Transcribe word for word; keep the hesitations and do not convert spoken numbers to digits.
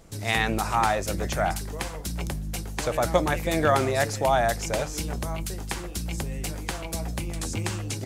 and the highs of the track. So if I put my finger on the X Y axis,